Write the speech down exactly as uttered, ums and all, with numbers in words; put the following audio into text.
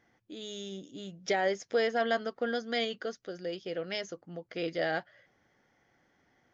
Y, y ya después hablando con los médicos, pues le dijeron eso, como que ella